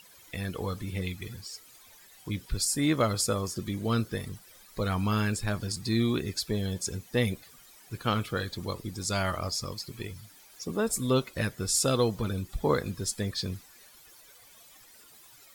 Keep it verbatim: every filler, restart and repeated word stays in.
and or behaviors. We perceive ourselves to be one thing, but our minds have us do, experience, and think the contrary to what we desire ourselves to be. So let's look at the subtle but important distinction